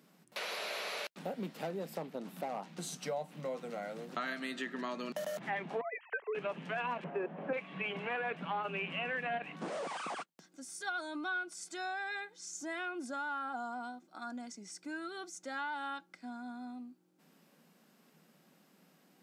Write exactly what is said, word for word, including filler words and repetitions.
Let me tell you something, fella. This is John from Northern Ireland. I am A J Grimaldo. And the fastest sixty minutes on the internet. The Solar Monster sounds off on S E Scoops dot com.